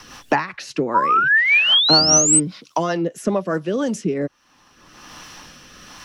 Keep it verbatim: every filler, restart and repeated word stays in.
backstory um, on some of our villains here.